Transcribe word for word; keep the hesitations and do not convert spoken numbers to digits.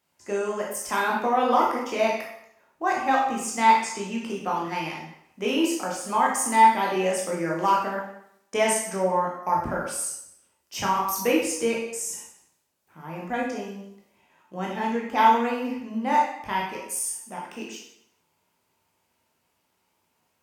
School, it's time for a locker check. What healthy snacks do you keep on hand? These are smart snack ideas for your locker, desk drawer, or purse. Chomps beef sticks, high in protein. one hundred calorie nut packets, that keeps